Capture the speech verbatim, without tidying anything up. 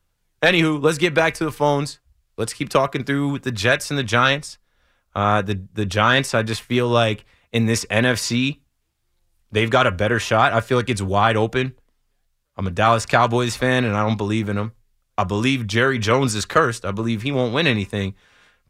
Anywho, let's get back to the phones. Let's keep talking through the Jets and the Giants. Uh, the, the Giants, I just feel like in this N F C, they've got a better shot. I feel like it's wide open. I'm a Dallas Cowboys fan, and I don't believe in them. I believe Jerry Jones is cursed. I believe he won't win anything.